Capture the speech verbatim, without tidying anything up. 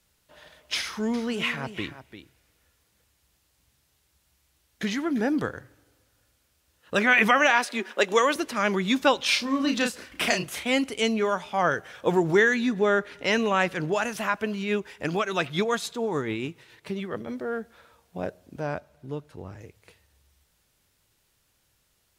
Truly happy. Could you remember? Like, if I were to ask you, like, where was the time where you felt truly just content in your heart over where you were in life and what has happened to you and what, like, your story? Can you remember what that looked like?